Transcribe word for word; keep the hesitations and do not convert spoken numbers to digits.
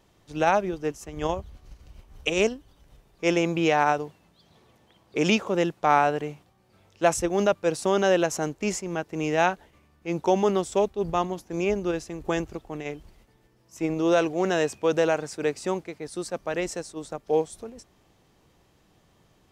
los labios del Señor. Él, el enviado, el Hijo del Padre, la segunda persona de la Santísima Trinidad, en cómo nosotros vamos teniendo ese encuentro con Él. Sin duda alguna, después de la resurrección que Jesús aparece a sus apóstoles,